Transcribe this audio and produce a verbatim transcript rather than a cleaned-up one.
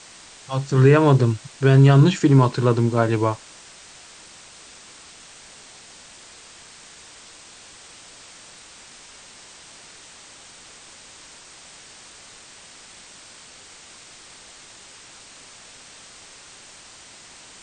Hatırlayamadım. Ben yanlış film hatırladım galiba.